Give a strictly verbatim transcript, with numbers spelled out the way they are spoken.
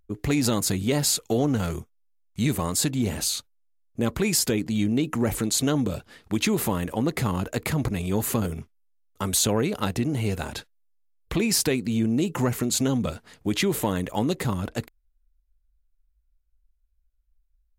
Please answer yes or no. You've answered yes. Now please state the unique reference number, which you'll find on the card accompanying your phone. I'm sorry, I didn't hear that. Please state the unique reference number, which you'll find on the card accompanying